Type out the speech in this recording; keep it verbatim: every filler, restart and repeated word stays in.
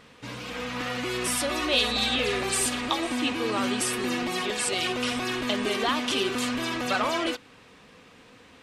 So many years, all people are listening to music, and they like it, but only